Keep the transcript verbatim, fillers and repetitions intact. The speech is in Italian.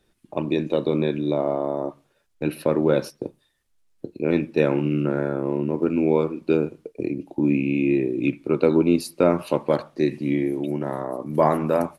ambientato nella- nel Far West. Praticamente è un, eh, un open world in cui il protagonista fa parte di una banda